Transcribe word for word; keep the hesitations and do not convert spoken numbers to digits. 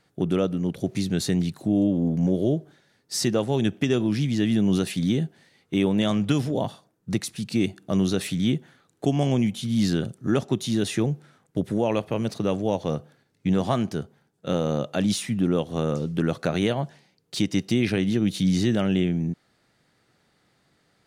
au-delà de nos tropismes syndicaux ou moraux, c'est d'avoir une pédagogie vis-à-vis de nos affiliés. Et on est en devoir d'expliquer à nos affiliés comment on utilise leurs cotisations pour pouvoir leur permettre d'avoir une rente euh, à l'issue de leur, euh, de leur carrière qui ait été, j'allais dire, utilisée dans les...